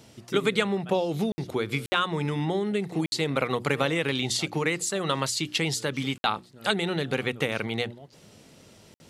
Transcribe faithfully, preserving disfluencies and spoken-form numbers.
Lo vediamo un po' ovunque, viviamo in un mondo in cui sembrano prevalere l'insicurezza e una massiccia instabilità, almeno nel breve termine.